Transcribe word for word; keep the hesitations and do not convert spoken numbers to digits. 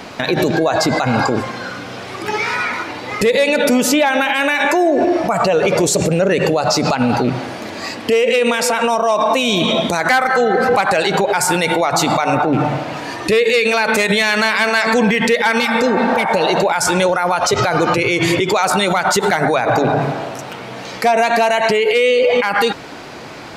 Nah itu kewajibanku. Dek ngedusi anak-anakku, padahal iku sebenarnya kewajibanku. Dek masakno roti bakarku, padahal iku asline kewajibanku. Dek ngladeni anak-anakku, didik anakku, padahal iku asline ora wajib kanggo dek, iku asline wajib kanggo aku. Gara-gara dek ati